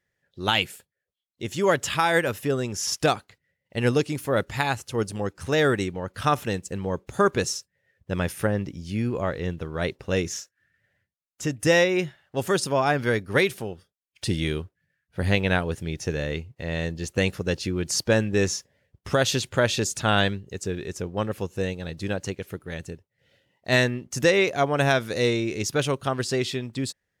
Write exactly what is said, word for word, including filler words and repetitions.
Life. If you are tired of feeling stuck and you're looking for a path towards more clarity, more confidence, and more purpose, then my friend, you are in the right place. Today, well, first of all, I am very grateful to you for hanging out with me today, and just thankful that you would spend this precious, precious time. It's a it's a wonderful thing, and I do not take it for granted. And today, I want to have a, a special conversation, do